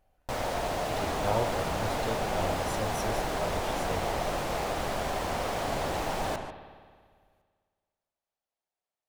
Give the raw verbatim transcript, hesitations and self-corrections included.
It is now administered by the Census College Service.